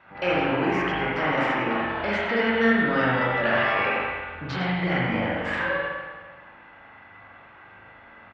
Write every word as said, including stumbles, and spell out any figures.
El whisky de Tennessee estrena nuevo traje. Jack Daniels.